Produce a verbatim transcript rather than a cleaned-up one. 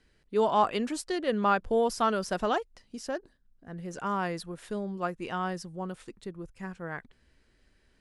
"You are interested in my poor cynocephalite?" he said, and his eyes were filmed like the eyes of one afflicted with cataract.